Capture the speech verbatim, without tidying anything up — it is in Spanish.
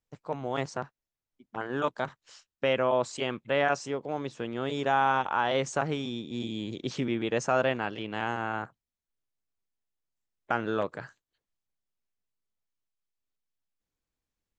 como esas y tan locas, pero siempre ha sido como mi sueño ir a, a esas y, y, y vivir esa adrenalina tan loca.